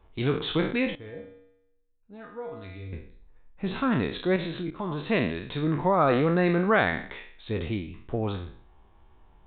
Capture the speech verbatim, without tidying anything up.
He looked swiftly at her, then at Robin again. "His Highness graciously condescended to inquire your name and rank," said he, pausing.